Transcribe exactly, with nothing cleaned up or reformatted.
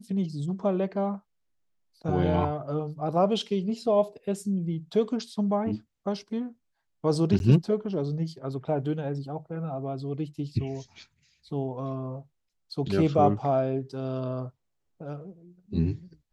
finde ich super lecker. Daher, oh ja. ähm, Arabisch gehe ich nicht so oft essen wie Türkisch zum Be- Beispiel. Aber so richtig mhm. Türkisch, also nicht, also klar, Döner esse ich auch gerne, aber so richtig so, so, äh, so Kebab ja, halt, äh, äh, mhm.